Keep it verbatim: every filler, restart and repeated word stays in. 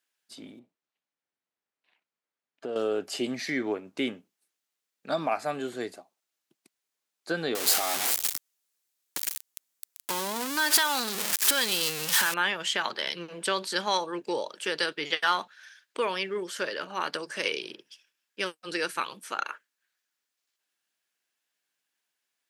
己的情绪稳定，那马上就睡着，真的有差。哦，那这样对你还蛮有效的，你就之后如果觉得比较不容易入睡的话，都可以用这个方法。